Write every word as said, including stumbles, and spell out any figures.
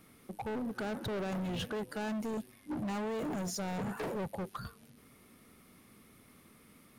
ko bwatoranyijwe kandi nawe azarokoka